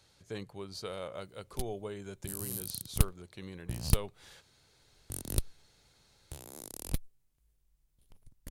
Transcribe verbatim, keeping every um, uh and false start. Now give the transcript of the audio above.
I think was uh, a, a cool way that the arenas serve the community. So